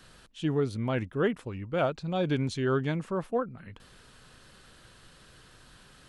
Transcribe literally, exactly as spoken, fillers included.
She was mighty grateful, you bet, and I didn't see her again for a fortnight.